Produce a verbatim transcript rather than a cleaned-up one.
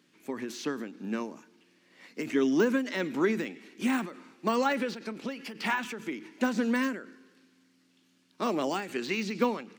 for his servant Noah. If you're living and breathing, yeah, but my life is a complete catastrophe. Doesn't matter. Oh, my life is easy going.